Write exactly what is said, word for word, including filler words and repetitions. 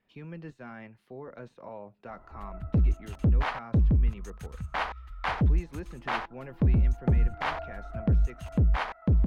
human design for us all dot com to get your no-cost mini report. Please listen to this wonderfully informative podcast number six.